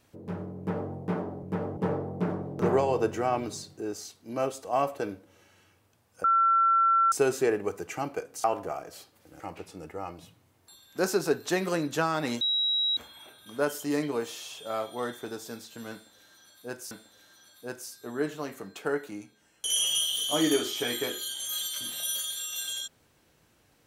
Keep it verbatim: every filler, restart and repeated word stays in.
The role of the drums is most often associated with the trumpets, loud guys, you know, trumpets and the drums. This is a jingling Johnny. That's the English uh, word for this instrument. It's, it's originally from Turkey. All you do is shake it.